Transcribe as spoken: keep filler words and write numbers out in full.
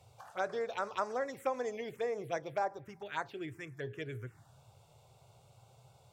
Uh, dude, I'm, I'm learning so many new things, like the fact that people actually think their kid is the